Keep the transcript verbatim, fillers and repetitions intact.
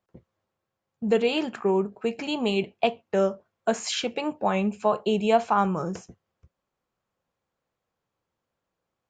The railroad quickly made Ector a shipping point for area farmers.